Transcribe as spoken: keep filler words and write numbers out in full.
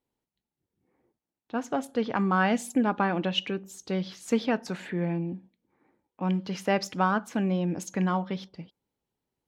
Das, was dich am meisten dabei unterstützt, dich sicher zu fühlen und dich selbst wahrzunehmen, ist genau richtig.